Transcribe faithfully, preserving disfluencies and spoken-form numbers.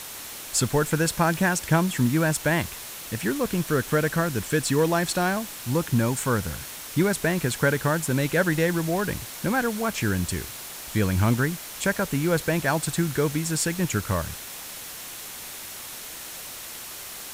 Support for this podcast comes from U S. Bank. If you're looking for a credit card that fits your lifestyle, look no further. U S. Bank has credit cards that make every day rewarding, no matter what you're into. Feeling hungry? Check out the U S. Bank Altitude Go Visa Signature Card.